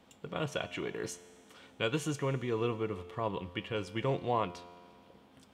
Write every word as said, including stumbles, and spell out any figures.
the mouse actuators. Now this is going to be a little bit of a problem because we don't want